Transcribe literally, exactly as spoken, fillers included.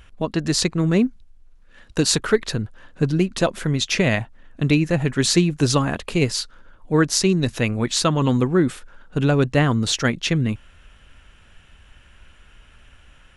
What did this signal mean? That Sir Crichton had leaped up from his chair and either had received the Zayat kiss or had seen the thing which someone on the roof had lowered down the straight chimney.